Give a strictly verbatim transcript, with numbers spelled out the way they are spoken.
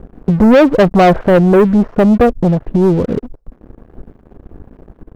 Ideas of my friend may be summed up in a few words.